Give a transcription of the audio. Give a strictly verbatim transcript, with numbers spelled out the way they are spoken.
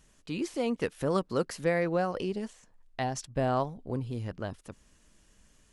"Do you think that Philip looks very well, Edith?" asked Belle when he had left the